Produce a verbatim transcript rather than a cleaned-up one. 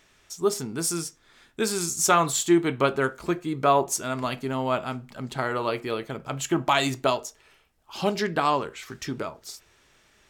Listen, this is this is sounds stupid, but they're clicky belts, and I'm like, you know what? I'm I'm tired of like the other kind of. I'm just gonna buy these belts, one hundred dollars for two belts.